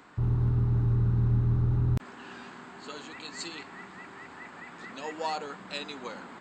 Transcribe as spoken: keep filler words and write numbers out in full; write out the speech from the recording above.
So as you can see, no water anywhere.